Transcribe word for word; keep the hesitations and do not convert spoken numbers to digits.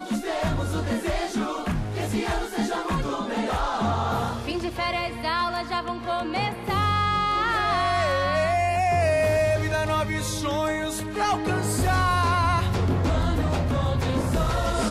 Temos o desejo que esse ano seja muito melhor. Fim de férias, aulas já vão começar. É, vida nova e sonhos pra alcançar.